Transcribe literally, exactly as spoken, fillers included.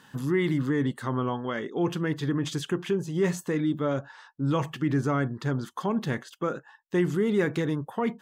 really, really come a long way. Automated image descriptions, yes, they leave a lot to be desired in terms of context, but they really are getting quite